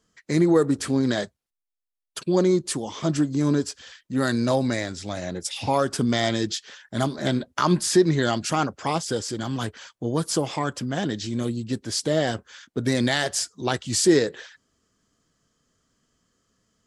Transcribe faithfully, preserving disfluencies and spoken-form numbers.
Anywhere between that twenty to one hundred units, you're in no man's land. It's hard to manage. And I'm and I'm sitting here, I'm trying to process it. I'm like, well, what's so hard to manage? You know, you get the staff, but then that's, like you said,